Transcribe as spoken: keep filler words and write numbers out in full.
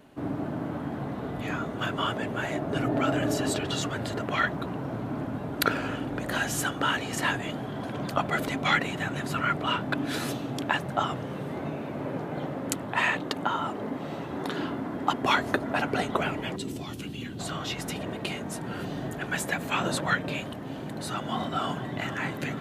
Yeah, my mom and my little brother and sister just went to the park because somebody's having a birthday party that lives on our block at um at um a park at a playground not too far from here. So she's taking the kids, and my stepfather's working, so I'm all alone. And I